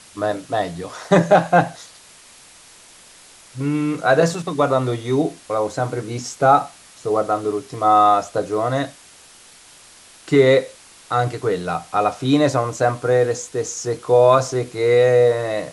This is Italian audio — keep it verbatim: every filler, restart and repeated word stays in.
Me meglio. Mm, adesso sto guardando You, l'avevo sempre vista, sto guardando l'ultima stagione, che anche quella, alla fine sono sempre le stesse cose che